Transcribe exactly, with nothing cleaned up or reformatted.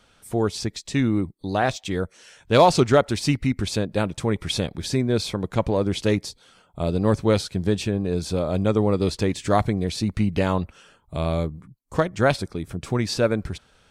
four sixty-two last year. They also dropped their C P percent down to twenty percent. We've seen this from a couple other states. Uh, the Northwest Convention is uh, another one of those states dropping their C P down uh, quite drastically from twenty-seven percent